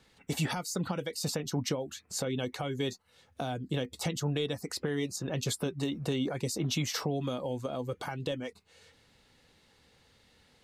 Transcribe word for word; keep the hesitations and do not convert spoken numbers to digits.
If you have some kind of existential jolt, so, you know, COVID, um, you know, potential near-death experience and, and just the, the, the, I guess, induced trauma of, of a pandemic,